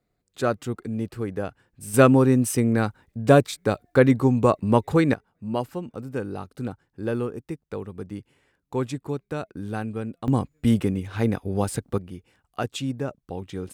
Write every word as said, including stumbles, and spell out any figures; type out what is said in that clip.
ꯆꯥꯇ꯭ꯔꯨꯛ ꯅꯤꯊꯣꯏꯗ ꯖꯥꯃꯣꯔꯤꯟꯁꯤꯡꯅ ꯗꯆꯇ ꯀꯔꯤꯒꯨꯝꯕ ꯃꯈꯣꯏꯅ ꯃꯐꯝ ꯑꯗꯨꯗ ꯂꯥꯛꯇꯨꯅ ꯂꯂꯣꯜ ꯏꯇꯤꯛ ꯇꯧꯔꯕꯗꯤ ꯀꯣझꯤꯀꯣꯗꯇ ꯂꯥꯟꯕꯟ ꯑꯃ ꯄꯤꯒꯅꯤ ꯍꯥꯏꯅ ꯋꯥꯁꯛꯄꯒꯤ ꯑꯆꯤꯗ ꯄꯥꯎꯖꯦꯜ